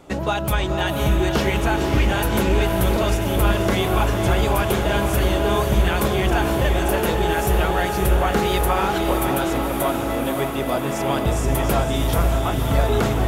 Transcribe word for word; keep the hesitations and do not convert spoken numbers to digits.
Bad mind not deal with traitor. We not deal with no thirsty man raper. So you are the dancer, you know in a theater. Let me tell you, we not sit down right in one paper. But we not sit upon the with the baddest man. This is his addition. And he are the